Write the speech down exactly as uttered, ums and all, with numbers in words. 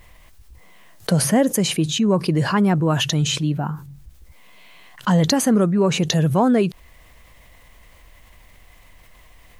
To serce świeciło, kiedy Hania była szczęśliwa. Ale czasem robiło się czerwone i